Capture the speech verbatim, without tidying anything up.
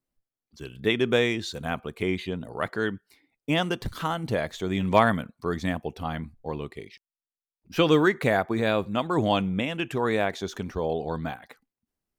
Is it a database, an application, a record, and the context or the environment, for example, time or location. So the recap, we have number one, mandatory access control or M A C.